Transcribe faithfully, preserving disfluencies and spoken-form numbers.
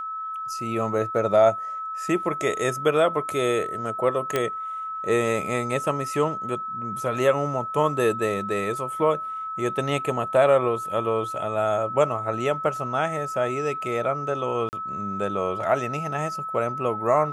Sí, hombre, es verdad. Sí, porque es verdad, porque me acuerdo que eh, en esa misión yo, salían un montón de, de, de esos Floyd y yo tenía que matar a los, a los, a la, bueno, salían personajes ahí de que eran de los, de los alienígenas esos, por ejemplo, Grunt